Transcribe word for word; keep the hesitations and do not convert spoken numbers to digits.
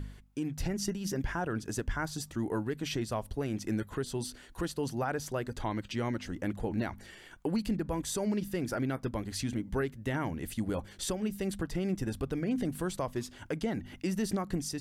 Intensities and patterns as it passes through or ricochets off planes in the crystal's, crystal's lattice-like atomic geometry, end quote. Now, we can debunk so many things, I mean not debunk, excuse me, break down, if you will, so many things pertaining to this, but the main thing first off is, again, is this not consistent